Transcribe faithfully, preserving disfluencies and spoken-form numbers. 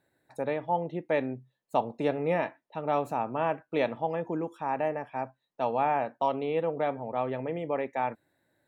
จะได้ห้องที่เป็นสองเตียงเนี่ยทางเราสามารถเปลี่ยนห้องให้คุณลูกค้าได้นะครับแต่ว่าตอนนี้โรงแรมของเรายังไม่มีบริการ